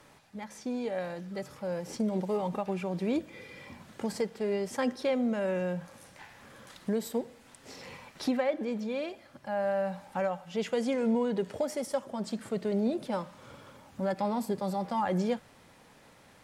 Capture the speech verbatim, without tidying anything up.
Merci euh, d'être euh, si nombreux encore aujourd'hui pour cette euh, cinquième euh, leçon qui va être dédiée. Euh, alors, j'ai choisi le mot de processeur quantique photonique. On a tendance de temps en temps à dire